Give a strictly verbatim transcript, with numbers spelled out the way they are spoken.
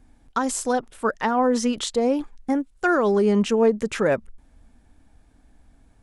I slept for hours each day and thoroughly enjoyed the trip.